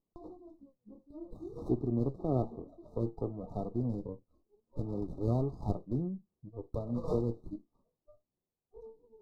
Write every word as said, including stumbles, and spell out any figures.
Su primer trabajo fue como jardinero en el Real Jardín Botánico de Quito.